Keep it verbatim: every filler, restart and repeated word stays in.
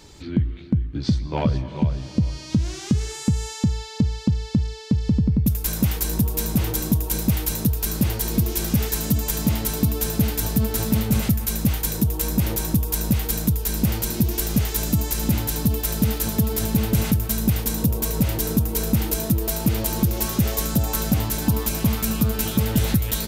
Is live.